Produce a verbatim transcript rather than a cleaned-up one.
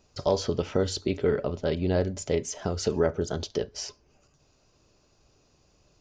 He was also the first Speaker of the United States House of Representatives.